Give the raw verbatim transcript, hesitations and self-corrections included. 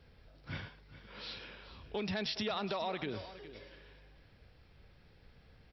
und Herrn Stier an der Orgel.